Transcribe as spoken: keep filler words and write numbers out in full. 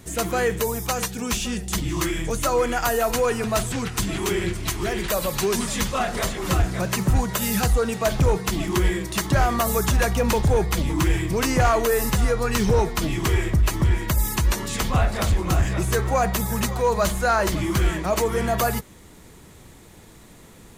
Survive we pass through shit. Osaona ayawoye masuti. Yali kava bosi. Patiputi hasoni patopu. Chitama ngochira kembo kopu. Muri yawe ndiye muri hopu. Isekwatu kuliko Vasai. Abo bena bali